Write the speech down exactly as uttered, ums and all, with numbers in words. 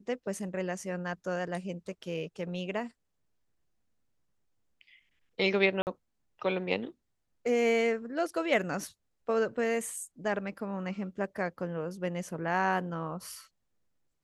pues en relación a toda la gente que, que migra. El gobierno colombiano. Eh, los gobiernos, pu- puedes darme como un ejemplo acá con los venezolanos.